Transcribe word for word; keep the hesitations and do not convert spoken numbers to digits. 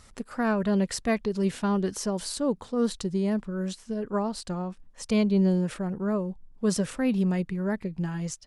The crowd unexpectedly found itself so close to the emperors that Rostov, standing in the front row, was afraid he might be recognized.